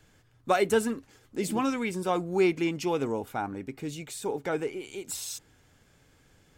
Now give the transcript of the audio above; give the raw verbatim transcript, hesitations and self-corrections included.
But it doesn't... It's one of the reasons I weirdly enjoy the royal family, because you sort of go that it's...